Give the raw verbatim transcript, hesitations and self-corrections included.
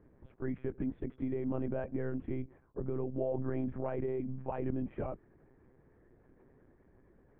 Free shipping, sixty day money back guarantee, or go to Walgreens, Rite Aid, Vitamin Shop.